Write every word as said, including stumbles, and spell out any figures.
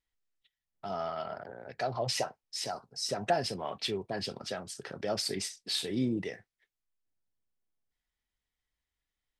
呃，刚好想想想干什么就干什么这样子，可能比较随随意一点。